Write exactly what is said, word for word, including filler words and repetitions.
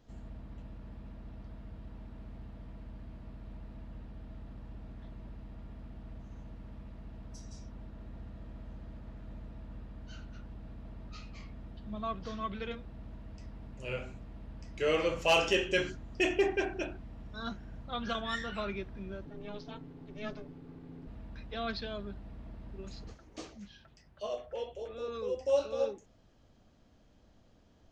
Aman abi donabilirim. Evet. Gördüm, fark ettim. Heh, tam zamanında fark ettim zaten. Yoksa gidiyordum. Yavaş abi. Burası. Hop hop hop hop hop hop.